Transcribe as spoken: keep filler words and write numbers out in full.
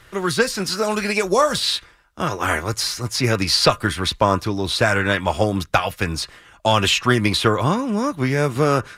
little resistance is only going to get worse. Oh, all right, let's let's see how these suckers respond to a little Saturday Night Mahomes Dolphins on a streaming service. Oh, look, we have uh,